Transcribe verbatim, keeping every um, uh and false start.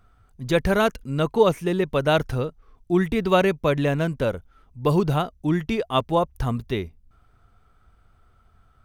जठरात नको असलेले पदार्थ उलटीद्वारे पडल्यानंतर बहुधा उलटी आपोआप थांबते.